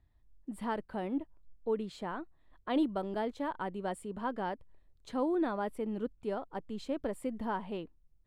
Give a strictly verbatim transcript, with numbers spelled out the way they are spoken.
झारखंड, ओडिशा आणि बंगालच्या आदिवासी भागात छऊ नावाचे नृत्य अतिशय प्रसिद्ध आहे.